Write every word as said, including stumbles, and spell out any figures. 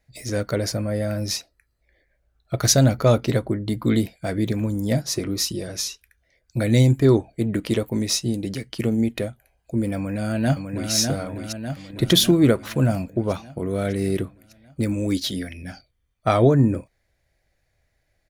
eza kalasamayanzi. Akasana kaakira ku diguli abiri mu nnya Celsius nga n'empewo eddukira ku misinde gya kilomita kkumi na munaana buli ssaawa. Tetusuubira kufuna nkuba olwaleero ne mu wiiki yonna. Awo nno